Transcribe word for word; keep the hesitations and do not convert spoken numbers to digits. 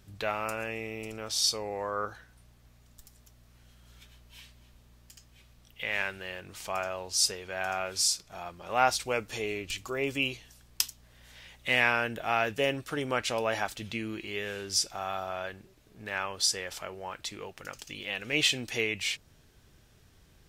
dinosaur, and then files, save as, uh, my last web page, Gravy. And uh, then pretty much all I have to do is uh, now say if I want to open up the animation page,